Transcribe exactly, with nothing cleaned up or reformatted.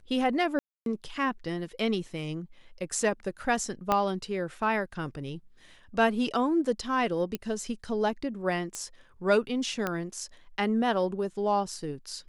He had never been captain of anything except the Crescent Volunteer Fire Company, but he owned the title because he collected rents, wrote insurance, and meddled with lawsuits.